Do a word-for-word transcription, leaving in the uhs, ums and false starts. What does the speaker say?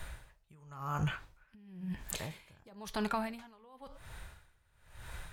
junaan. Mm. Ja musta on kauhean ihana luovuttaa